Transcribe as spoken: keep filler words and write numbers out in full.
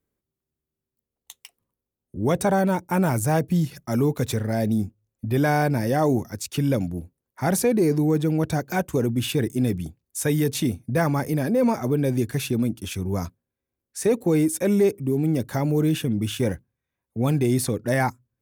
Wata rana ana zafi a lokacin rani, dila na yawo a cikin lambu, har sai da ya zo wajen wata ƙatuwar bishiyar inabi, sai ya ce, dama ina neman abin da zai kashe min ƙishirwa. Sai kuwa ya yi tsalle domin ya kamo reshen bishiyar, wanda ya yi sau ɗaya,